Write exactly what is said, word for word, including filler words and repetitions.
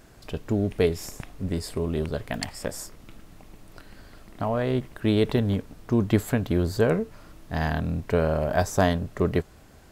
the two page this rule user can access. Now I create a new two different user and uh, assign two different